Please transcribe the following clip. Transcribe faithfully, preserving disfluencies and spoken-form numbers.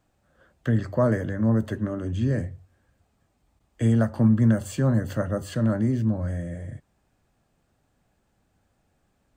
per il quale le nuove tecnologie e la combinazione fra razionalismo e